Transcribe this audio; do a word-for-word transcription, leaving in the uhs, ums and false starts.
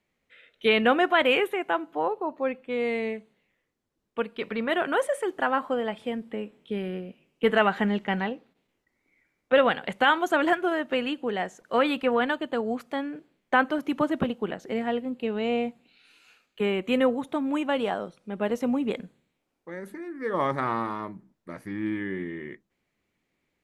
Que no me parece tampoco, porque, porque primero, no ese es el trabajo de la gente que, que trabaja en el canal. Pero bueno, estábamos hablando de películas. Oye, qué bueno que te gusten tantos tipos de películas. Eres alguien que ve, que tiene gustos muy variados. Me parece muy bien. Pues sí, digo, o sea, así